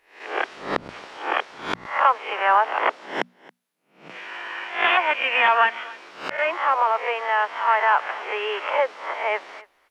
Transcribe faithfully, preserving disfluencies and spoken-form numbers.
Tom C V one. Go ahead, C V one. Meantime, while I've been uh, tied up, the kids have